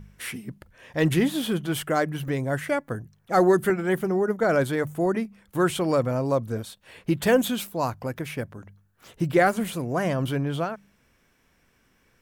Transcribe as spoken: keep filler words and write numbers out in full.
sheep, and Jesus is described as being our shepherd. Our word for today from the Word of God, Isaiah forty, verse eleven. I love this. He tends his flock like a shepherd. He gathers the lambs in his eye.